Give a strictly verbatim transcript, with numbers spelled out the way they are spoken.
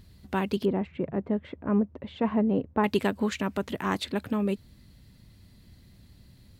party के राष्ट्रीय अध्यक्ष अमित शाह ने पार्टी का घोषणा पत्र आज लखनऊ में